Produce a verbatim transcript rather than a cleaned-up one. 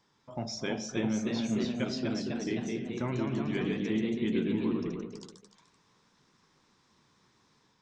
Français s'émancipent de personnalité, d'individualité et de nouveauté.